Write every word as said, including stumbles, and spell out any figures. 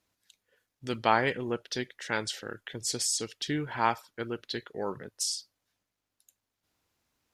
The bi-elliptic transfer consists of two half-elliptic orbits.